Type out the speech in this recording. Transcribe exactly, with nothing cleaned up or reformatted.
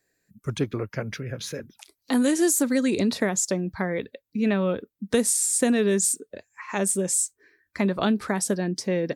particular country have said. And this is the really interesting part. You know, this synod is has this kind of unprecedented